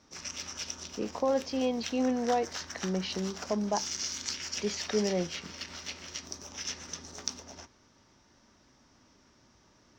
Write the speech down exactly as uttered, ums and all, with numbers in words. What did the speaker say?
The Equality and Human Rights Commission combats discrimination.